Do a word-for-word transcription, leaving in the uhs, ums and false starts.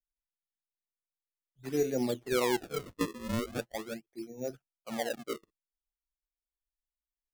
Бир эле материал агенттигиңер самалап